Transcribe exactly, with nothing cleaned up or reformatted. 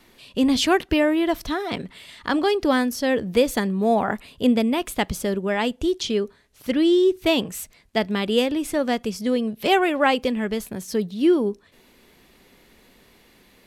in a short period of time? I'm going to answer this and more in the next episode, where I teach you three things that Marieli Silvetti is doing very right in her business so you